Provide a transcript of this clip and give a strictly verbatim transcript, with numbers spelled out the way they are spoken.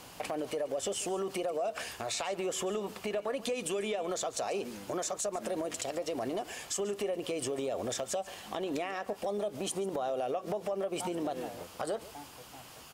काठमाडौँतिर बस्यो सोलुतिर गयो सायद यो सोलुतिर पनि केही जोडिया हुन सक्छ है हुन सक्छ मात्रै म ठ्याक्कै चाहिँ भनिन सोलुतिर नि केही जोडिया हुन सक्छ अनि यहाँ आएको पन्ध्र बीस दिन भयो होला लगभग पन्ध्र बीस दिनमा हजुर